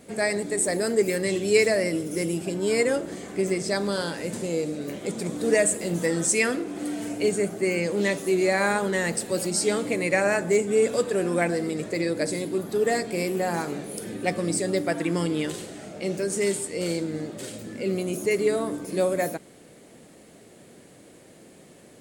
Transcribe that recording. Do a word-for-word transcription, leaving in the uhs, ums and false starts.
Está en este salón de Leonel Viera, del, del ingeniero, que se llama este, Estructuras en Tensión. Es este, una actividad, una exposición generada desde otro lugar del Ministerio de Educación y Cultura, que es la, la Comisión de Patrimonio. Entonces, eh, el Ministerio logra